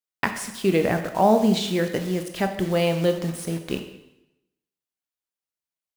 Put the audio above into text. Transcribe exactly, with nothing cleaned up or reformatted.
executed after all these years that he has kept away and lived in safety.